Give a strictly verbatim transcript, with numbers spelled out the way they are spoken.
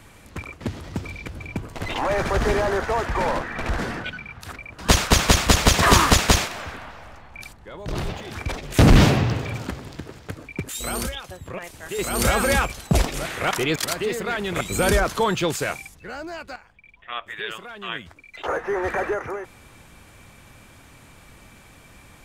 Мы потеряли точку. Кого подключить? Разряд! Здесь разряд! Здесь раненый! Заряд кончился! Граната! Здесь раненый! Противник одерживает...